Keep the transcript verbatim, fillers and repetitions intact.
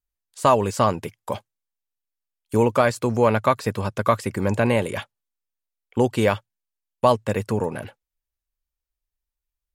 Sauli Santikko. Julkaistu vuonna kaksituhattakaksikymmentäneljä. Lukija Valtteri Turunen.